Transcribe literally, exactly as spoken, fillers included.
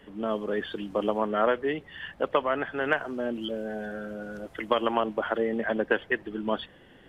نائب رئيس البرلمان العربي. طبعا احنا نعمل في البرلمان البحريني على تفعيل الدبلوماسية